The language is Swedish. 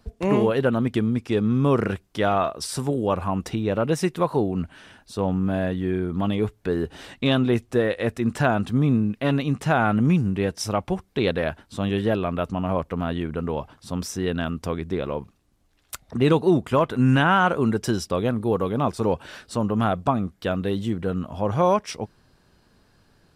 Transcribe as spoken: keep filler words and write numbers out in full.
mm. då i denna mycket, mycket mörka, svårhanterade situation som eh, ju man är uppe i. Enligt eh, ett internt myn- en intern myndighetsrapport är det som gör gällande att man har hört de här ljuden då som C N N tagit del av. Det är dock oklart när under tisdagen, gårdagen alltså då, som de här bankande ljuden har hörts och